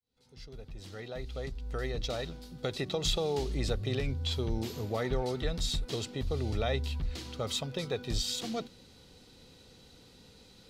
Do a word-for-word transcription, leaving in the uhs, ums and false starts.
For sure that is very lightweight, very agile, but it also is appealing to a wider audience, those people who like to have something that is somewhat